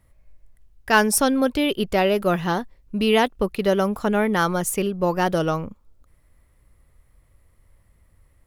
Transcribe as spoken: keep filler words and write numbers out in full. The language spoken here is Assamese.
কাঞ্চনমতীৰ ইটাৰে গঢ়া বিৰাট পকী দলংখনৰ নাম আছিল বগা দলং